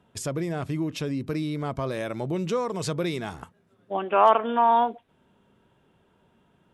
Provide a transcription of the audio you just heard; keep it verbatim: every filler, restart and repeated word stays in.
Sabrina Figuccia di Prima Palermo. Buongiorno Sabrina. Buongiorno.